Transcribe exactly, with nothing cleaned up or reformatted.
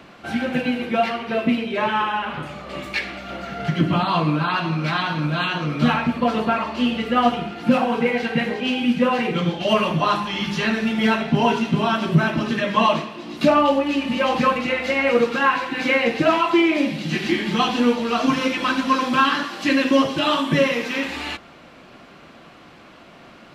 지금 급이야 그파울 난난난 자기 것도 바로 이제 너니 서울대에서 대고 이리저리 너무 올라왔어 이제는 이미 아직 보지도 않는 래퍼들의 내 머리 So easy 어변이 내 오르막을 들게 덤비 이제 지금 것들을 골라 우리에게 맞는 걸로만 쟤네 못 덤비지